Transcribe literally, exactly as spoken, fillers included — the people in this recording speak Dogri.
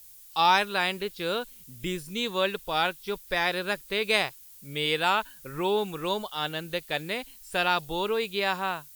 आयरलैंड च डिज़्नीवर्ल्ड पार्क च पैर रखदे गै मेरा रोम-रोम आनंद कन्नै सराबोर होई गेआ हा।